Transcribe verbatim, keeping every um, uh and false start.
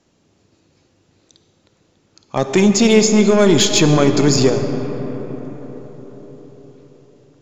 А ты интереснее говоришь, чем мои друзья.